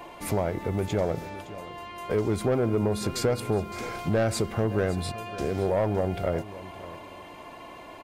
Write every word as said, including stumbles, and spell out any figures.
flight of Magellan. It was one of the most successful NASA programs in a long, long time.